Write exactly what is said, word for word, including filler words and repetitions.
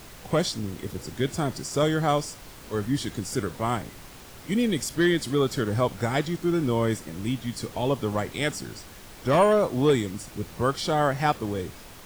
questioning if it's a good time to sell your house or if you should consider buying. You need an experienced realtor to help guide you through the noise and lead you to all of the right answers. Dara Williams with Berkshire Hathaway